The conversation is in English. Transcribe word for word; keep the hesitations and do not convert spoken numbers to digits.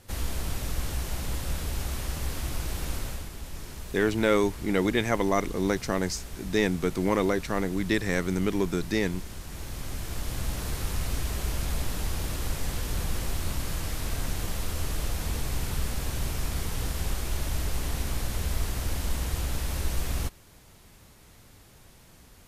There's no, you know, we didn't have a lot of electronics then, but the one electronic we did have in the middle of the den